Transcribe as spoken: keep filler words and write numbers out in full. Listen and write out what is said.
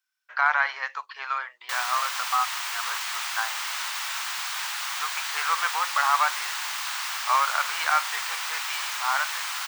सरकार आई है तो खेलो इंडिया और तमाम दुनिया भर की योजनाएं जो कि खेलों में बहुत बढ़ावा दे रही है। और अभी आप देखेंगे कि भारत